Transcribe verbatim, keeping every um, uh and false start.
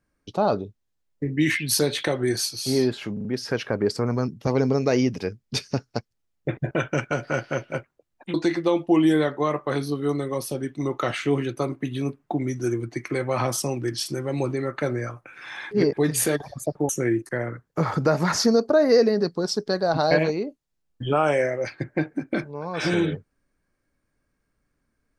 Ditado? Um bicho de sete cabeças. Isso, bicho de sete cabeças. Tava lembrando, tava lembrando da Hidra. Vou ter que dar um pulinho ali agora para resolver um negócio ali pro meu cachorro. Já tá me pedindo comida ali. Vou ter que levar a ração dele, senão ele vai morder minha canela. E Depois de segue essa força aí, cara. dá vacina pra ele, hein? Depois você pega a raiva É, aí. já era. Nossa, velho.